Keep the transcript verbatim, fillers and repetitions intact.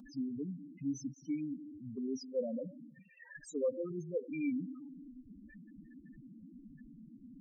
three sixty days per annum. So whatever is the yield